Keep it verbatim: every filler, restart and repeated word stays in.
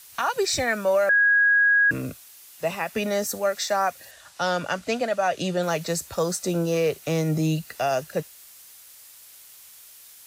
I'll be sharing more about the happiness workshop. Um, I'm thinking about even like just posting it in the uh,